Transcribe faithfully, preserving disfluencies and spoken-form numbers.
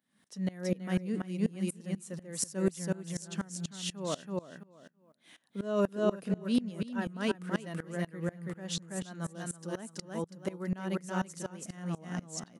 to narrate minutely the incidents of their sojourn on this charming shore. Though, if it were convenient, I might present a record of impressions nonetheless delectable, but they were not exhaustively analyzed.